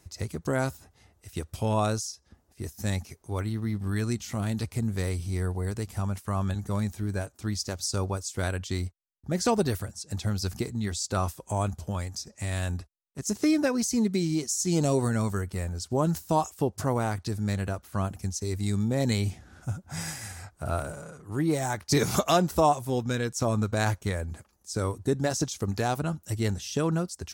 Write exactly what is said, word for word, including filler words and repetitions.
take a breath, if you pause, if you think, what are you really trying to convey here? Where are they coming from? And going through that three-step so what strategy makes all the difference in terms of getting your stuff on point. And it's a theme that we seem to be seeing over and over again, is one thoughtful, proactive minute up front can save you many uh, reactive, unthoughtful minutes on the back end. So good message from Davina. Again, the show notes, the